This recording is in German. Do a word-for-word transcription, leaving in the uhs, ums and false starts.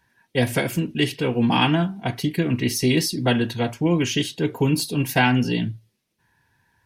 Er veröffentlichte Romane, Artikel und Essays über Literatur, Geschichte, Kunst und Fernsehen.